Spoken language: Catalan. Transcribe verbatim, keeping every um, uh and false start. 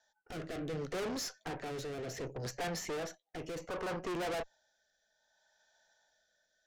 Al cap d'un temps, a causa de les circumstàncies, aquesta plantilla va